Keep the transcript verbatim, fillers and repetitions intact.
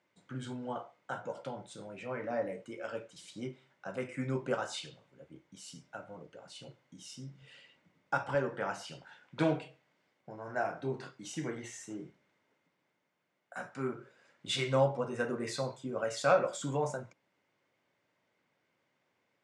plus ou moins importante selon les gens, et là elle a été rectifiée avec une opération. Vous l'avez ici avant l'opération, ici après l'opération. Donc on en a d'autres ici, vous voyez, c'est un peu gênant pour des adolescents qui auraient ça. Alors souvent ça ne